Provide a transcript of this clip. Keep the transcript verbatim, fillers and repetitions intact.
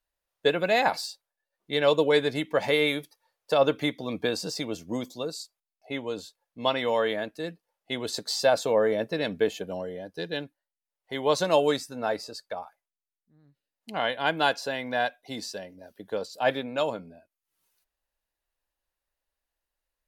bit of an ass. You know, the way that he behaved to other people in business. He was ruthless. He was money-oriented. He was success-oriented, ambition-oriented, and he wasn't always the nicest guy. Mm. All right, I'm not saying that. He's saying that because I didn't know him then.